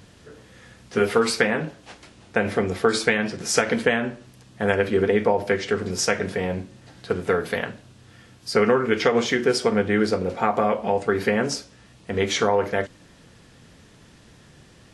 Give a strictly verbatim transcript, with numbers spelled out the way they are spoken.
to the first fan, then from the first fan to the second fan, and then if you have an eight bulb fixture, from the second fan to the third fan. So in order to troubleshoot this, what I'm going to do is I'm going to pop out all three fans and make sure all the connections